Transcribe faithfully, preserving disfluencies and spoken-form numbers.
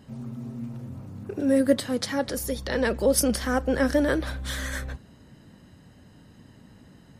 Möge Teutate sich deiner großen Taten erinnern.